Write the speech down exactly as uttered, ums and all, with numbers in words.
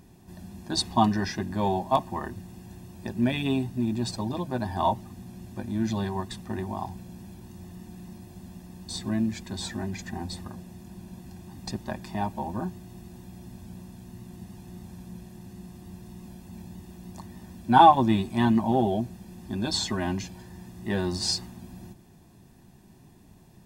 This plunger should go upward. It may need just a little bit of help, but usually it works pretty well. Syringe to syringe transfer. Tip that cap over. Now the N O in this syringe is